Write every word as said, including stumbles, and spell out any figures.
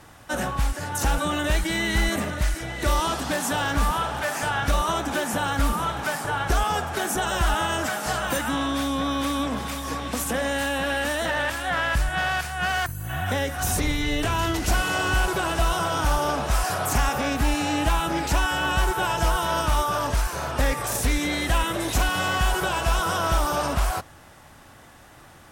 تمون بگیر داد بزن داد بزن داد بزن بگو حسین اکسیرم کربلا تقدیرم کربلا اکسیرم کربلا